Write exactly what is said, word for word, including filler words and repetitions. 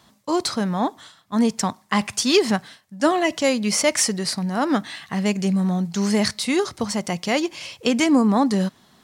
autrement, en étant active dans l'accueil du sexe de son homme, avec des moments d'ouverture pour cet accueil et des moments de